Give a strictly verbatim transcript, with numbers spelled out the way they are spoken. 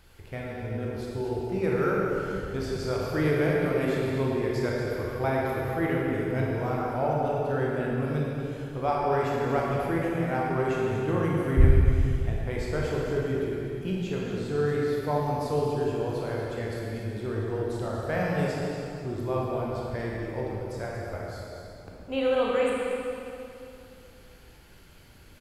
Cannington Middle School Theater. This is a free event. Donations will be accepted for Flags for Freedom. The event will honor all military men and women of Operation Iraqi Freedom and Operation Enduring Freedom and pay special tribute to each of Missouri's fallen soldiers. You'll also have a chance to meet Missouri Gold Star families whose loved ones paid the ultimate sacrifice. Need a little breeze?